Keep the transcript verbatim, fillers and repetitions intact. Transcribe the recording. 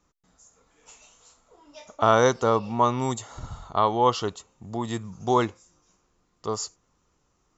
а это обмануть а лошадь будет боль то